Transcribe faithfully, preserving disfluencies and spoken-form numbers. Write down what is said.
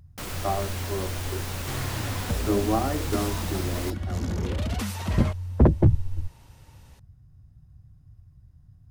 So why don't you wait out here?